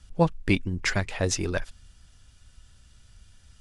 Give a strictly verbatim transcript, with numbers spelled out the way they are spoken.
What beaten track has he left?